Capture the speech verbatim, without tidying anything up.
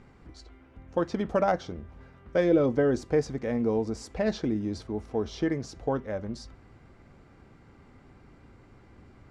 For T V production, they allow very specific angles, especially useful for shooting sport events